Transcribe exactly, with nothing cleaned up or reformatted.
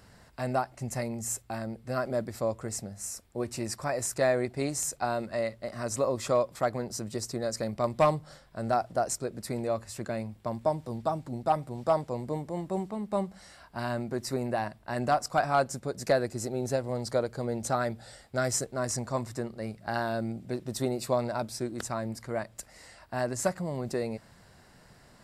and that contains um, The Nightmare Before Christmas, which is quite a scary piece. Um, it, it has little short fragments of just two notes going bum bum, and that that split between the orchestra going bum bum bum bum bum bum bum bum bum bum bum bum bum bum um, between that, and that's quite hard to put together because it means everyone's got to come in time, nice nice and confidently um, between each one, absolutely timed correct. Uh, the second one we're doing.